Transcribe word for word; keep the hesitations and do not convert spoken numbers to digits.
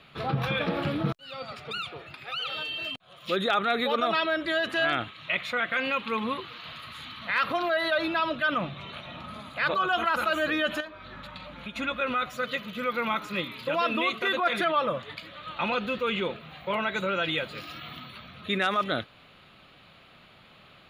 বলছি আপনার কি কোনো নাম এন্ট্রি হয়েছে? একশো একান্ন প্রভু। এখন এই এই নাম কেন? এত লোক রাস্তা বেরিয়েছে, কিছু লোকের মাস্ক আছে, কিছু লোকের মাস্ক নেই। তোমার দূত কি করছে বলো? আমার দূত ওই যে করোনাকে ধরে দাঁড়িয়ে আছে। কি নাম আপনার?